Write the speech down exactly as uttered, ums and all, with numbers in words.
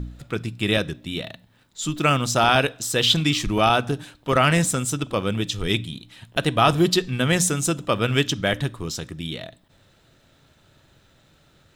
प्रतिक्रिया दी है। सूत्रां अनुसार सैशन की शुरुआत पुराने संसद भवन विच होएगी अते बाद विच नवें संसद भवन विच बैठक हो सकती है।